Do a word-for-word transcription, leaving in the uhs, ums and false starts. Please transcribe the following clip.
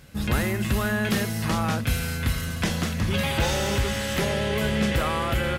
Planes when it's hot. He told a swollen daughter.